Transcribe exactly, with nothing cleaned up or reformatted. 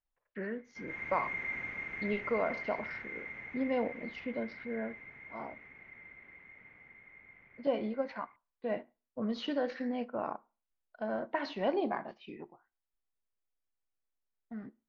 十几磅，一个小时，因为我们去的是呃，对，一个场，对，我们去的是那个呃大学里边儿的体育馆，嗯。